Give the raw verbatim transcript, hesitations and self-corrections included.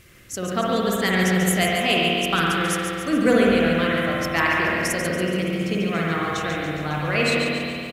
So a couple of the centers have said, hey, sponsors, we really need our minor folks back here so that we can continue our knowledge sharing and collaboration.